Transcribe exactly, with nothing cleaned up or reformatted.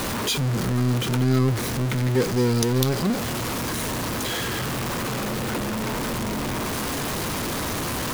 turn it around, and now I'm going to get the light on it.